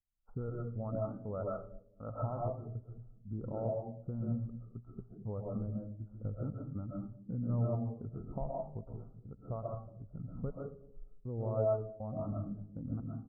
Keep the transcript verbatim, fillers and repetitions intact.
Third one is flesh. How be all things which the flesh makes use as instruments, and know if it possible to the cause is inflicted, otherwise one understanding.